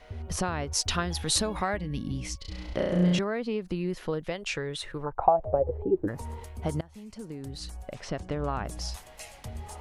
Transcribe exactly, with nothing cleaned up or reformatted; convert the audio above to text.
Besides, times were so hard in the East that the majority of the youthful adventurers who were caught by the fever had nothing to lose except their lives.